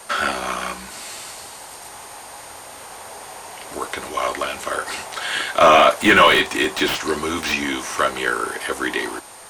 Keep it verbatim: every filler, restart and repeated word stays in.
um, work in a wildland fire. Uh, you know, it, it just removes you from your everyday routine.